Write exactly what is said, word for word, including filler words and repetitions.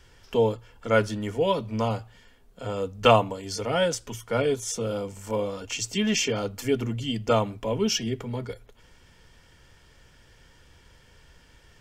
то ради него одна э, дама из рая спускается в чистилище, а две другие дамы повыше ей помогают.